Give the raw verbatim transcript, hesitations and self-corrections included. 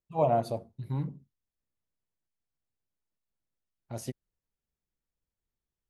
Bueno, eso. Ujú. Así